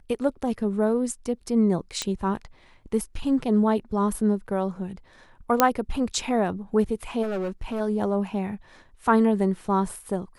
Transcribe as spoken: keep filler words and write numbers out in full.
It looked like a rose dipped in milk, she thought, this pink and white blossom of girlhood, or like a pink cherub with its halo of pale yellow hair, finer than floss silk.